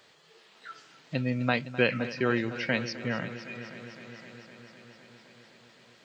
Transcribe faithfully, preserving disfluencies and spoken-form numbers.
And then make that material transparent.